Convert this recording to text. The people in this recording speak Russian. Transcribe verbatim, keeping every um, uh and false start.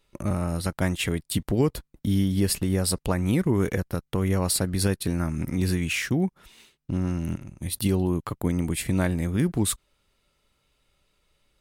э, заканчивать тип-лот, и если я запланирую это, то я вас обязательно извещу, э, сделаю какой-нибудь финальный выпуск.